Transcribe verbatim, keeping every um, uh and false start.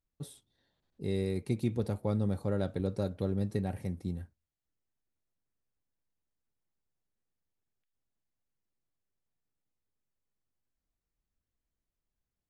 Eh, ¿qué equipo está jugando mejor a la pelota actualmente en Argentina?